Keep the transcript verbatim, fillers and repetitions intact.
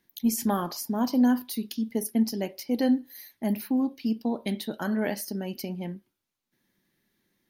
He's smart, smart enough to keep his intellect hidden and fool people into underestimating him.